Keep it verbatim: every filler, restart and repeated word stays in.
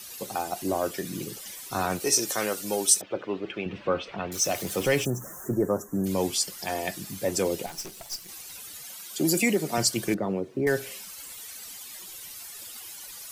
uh, larger yield. And this is kind of most applicable between the first and the second filtrations to give us the most uh, benzoic acid recipe. So there's a few different acids you could have gone with here.